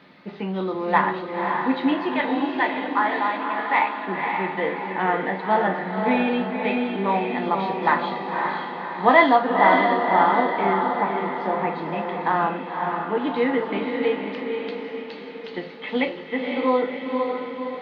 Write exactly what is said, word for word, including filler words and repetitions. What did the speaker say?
a single little lash, which means you get almost like an eyelining effect with, with this, um, as well as really thick, long and luscious lashes. What I love about it as well is that it's so hygienic. Um, what you do is basically just clip this little